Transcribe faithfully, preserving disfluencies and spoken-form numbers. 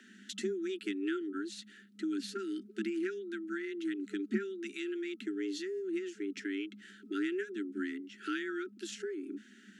too weak in numbers to assault, but he held the bridge and compelled the enemy to resume his retreat by another bridge higher up the stream.